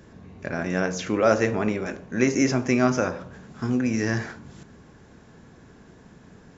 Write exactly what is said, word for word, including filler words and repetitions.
ya lah ya lah true lah save money but let's eat something else ah hungry sia